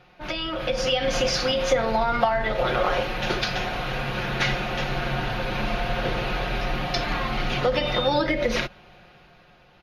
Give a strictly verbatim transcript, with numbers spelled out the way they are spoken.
It's the Embassy Suites in Lombard, Illinois. Look at, we'll look at this.